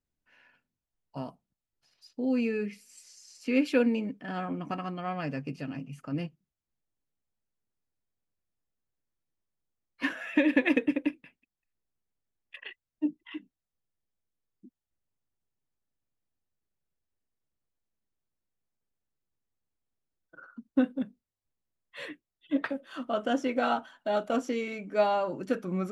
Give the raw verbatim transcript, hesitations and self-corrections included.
あ、そういうシチュエーションにあのなかなかならないだけじゃないですかね。私が、私がちょっと難